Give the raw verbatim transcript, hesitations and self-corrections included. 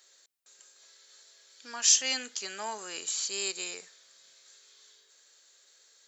машинки новые серии